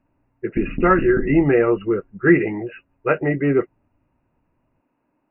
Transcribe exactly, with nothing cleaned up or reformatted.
If you start your emails with "Greetings, let me be the..."